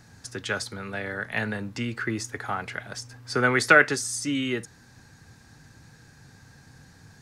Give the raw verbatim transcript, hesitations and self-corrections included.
adjustment layer and then decrease the contrast. So then we start to see it